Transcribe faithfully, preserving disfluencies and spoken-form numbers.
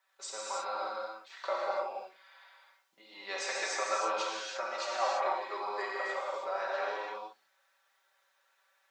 a semana fica bom. E essa questão da rotina é justamente real, porque quando eu mudei pra faculdade, eu